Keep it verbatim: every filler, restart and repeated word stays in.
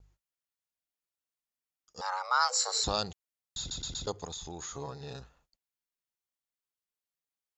роман сосанский. Все прослушивание.